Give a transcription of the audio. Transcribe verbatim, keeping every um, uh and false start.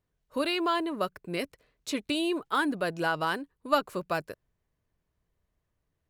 ہُریمانہٕ وقت نِتھ چھِ ٹیم اَنٛد بدلاوان وقفہٕ پتہٕ۔